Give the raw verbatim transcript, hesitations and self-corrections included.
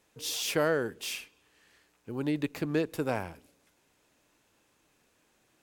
church. And we need to commit to that.